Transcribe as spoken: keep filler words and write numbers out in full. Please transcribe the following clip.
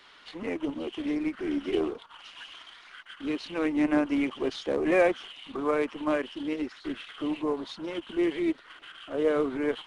Снегом это великое дело. Весной не надо их выставлять. Бывает в марте месяце кругом снег лежит, а я уже